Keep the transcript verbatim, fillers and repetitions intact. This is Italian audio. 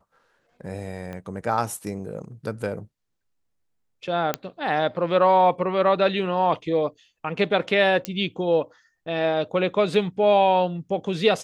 eh, come casting, davvero. Certo, eh, proverò, proverò a dargli un occhio, anche perché ti dico, eh, quelle cose un po', un po' così a